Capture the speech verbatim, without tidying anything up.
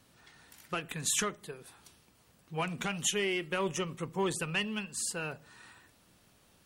but constructive. One country, Belgium, proposed amendments uh,